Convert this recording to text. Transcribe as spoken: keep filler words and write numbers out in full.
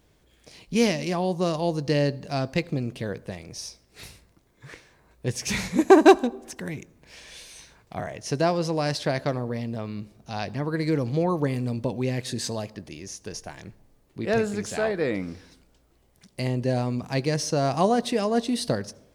Yeah, yeah, all the all the dead uh, Pikmin carrot things. It's it's great. All right, so that was the last track on our random. Uh, now we're gonna go to more random, but we actually selected these this time. We yeah, this is exciting. Out. And um, I guess uh, I'll let you. I'll let you start.